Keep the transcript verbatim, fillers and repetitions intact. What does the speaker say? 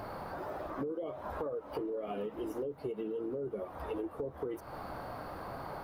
Murdoch Park and Ride is located in Murdoch and incorporates